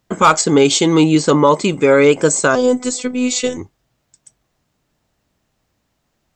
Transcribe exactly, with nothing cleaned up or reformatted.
approximation, we use a multivariate Gaussian distribution.